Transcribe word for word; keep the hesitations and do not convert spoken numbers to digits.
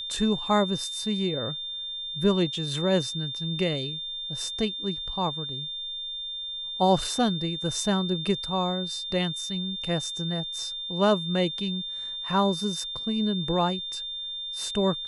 two harvests a year, villages resonant and gay, a stately poverty. All Sunday the sound of guitars, dancing, castanets, love-making, houses clean and bright, stork